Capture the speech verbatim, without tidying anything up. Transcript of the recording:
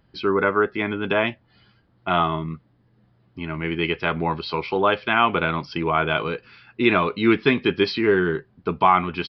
or whatever at the end of the day. Um, you know, maybe they get to have more of a social life now, but I don't see why that would, you know, you would think that this year the bond would just